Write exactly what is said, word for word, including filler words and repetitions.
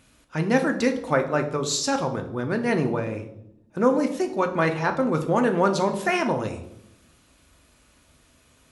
I never did quite like those settlement women anyway. And only think what might happen with one in one's own family.